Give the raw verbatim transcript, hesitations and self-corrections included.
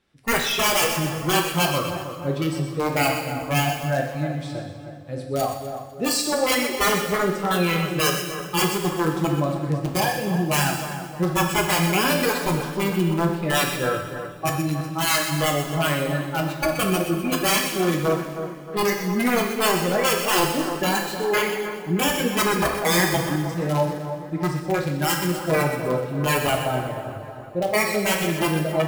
Of course, shout out to a great cover by Jason Fabach and Brad Anderson as well. This story is one of the tie-ins that I'm looking forward to the most because the Batman Who Laughs has been such a magic and intriguing new character of the entire metal tie-in. And I was hoping that it would be a backstory book, but it really feels that I gotta tell you, this backstory, I'm not going to get into all the details because, of course, I'm not going to spoil the book. You know that by now. But I'm also not going to get into all